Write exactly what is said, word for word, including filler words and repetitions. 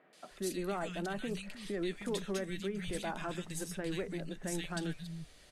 Absolutely right. And I think, you know, we've talked already briefly about how this is a play written at the same time as